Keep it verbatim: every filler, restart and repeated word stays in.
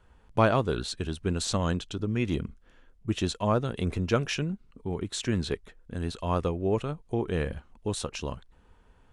By others it has been assigned to the medium, which is either in conjunction or extrinsic, and is either water or air or such like.